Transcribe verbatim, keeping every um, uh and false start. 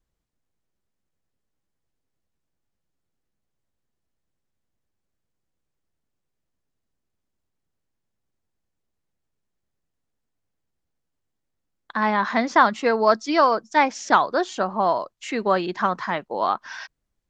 哎呀，很想去，我只有在小的时候去过一趟泰国。